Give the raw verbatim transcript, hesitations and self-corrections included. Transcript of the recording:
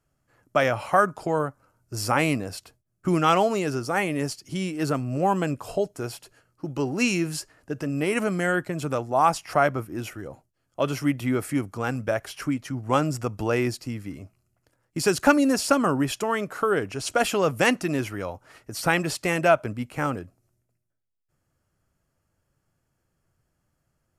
by a hardcore Zionist who not only is a Zionist, he is a Mormon cultist who believes that the Native Americans are the lost tribe of Israel. I'll just read to you a few of Glenn Beck's tweets, who runs the Blaze T V. He says, coming this summer, Restoring Courage, a special event in Israel. It's time to stand up and be counted.